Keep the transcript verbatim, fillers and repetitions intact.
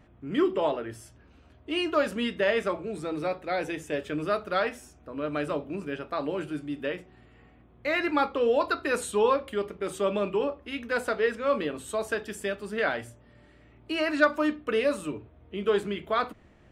mil dólares. E em dois mil e dez, alguns anos atrás, aí sete anos atrás, então não é mais alguns, né, já tá longe de dois mil e dez, ele matou outra pessoa, que outra pessoa mandou, e dessa vez ganhou menos, só setecentos reais. E ele já foi preso em dois mil e quatro